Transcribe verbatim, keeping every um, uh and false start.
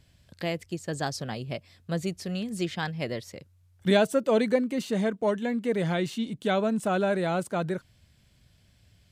कैद की सजा सुनाई है। मजीद सुनिए ज़ीशान हैदर से। रियासत ओरेगन के शहर पोर्टलैंड के रिहायशी इक्यावन साला रियाज कादिर